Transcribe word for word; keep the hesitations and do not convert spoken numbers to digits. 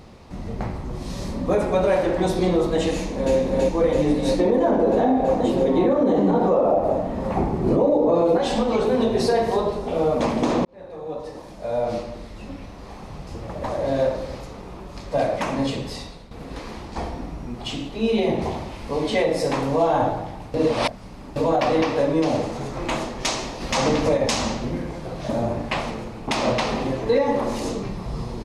b в квадрате плюс-минус, значит, корень из дискриминанта, да? Значит, поделенное на два. Ну, значит, мы должны написать вот, э, вот это вот. Э, э, так, значит, четыре, получается два, два дельта мю dp dt